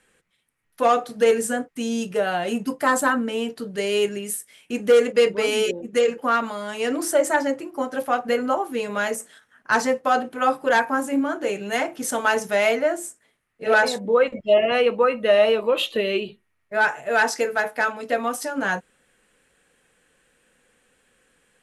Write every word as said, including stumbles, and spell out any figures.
foto deles antiga, e do casamento deles, e dele bebê, e dele com a mãe. Eu não sei se a gente encontra foto dele novinho, mas a gente pode procurar com as irmãs dele, né? Que são mais velhas. Eu É acho, boa ideia, boa ideia, gostei. eu, a- eu acho que ele vai ficar muito emocionado.